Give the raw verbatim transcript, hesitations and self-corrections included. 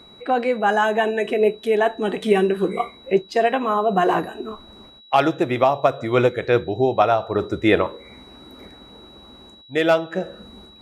වගේ බලා ගන්න කෙනෙක් කියලාත් මට කියන්න පුළුවන්. එච්චරට මාව බලා ගන්නවා. අලුත් විවාහපත් යුවලකට බොහෝ බලාපොරොත්තු තියෙනවා. නිලංක